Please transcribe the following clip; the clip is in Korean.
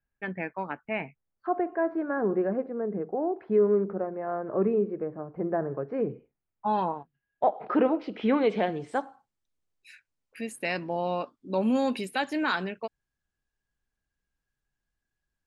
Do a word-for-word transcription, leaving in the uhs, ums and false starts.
면 될 것 같아. 섭외까지만 우리가 해주면 되고, 비용은 그러면 어린이집에서 된다는 거지? 어, 어, 그럼 혹시 비용에 제한이 있어? 글쎄, 뭐, 너무 비싸지는 않을 것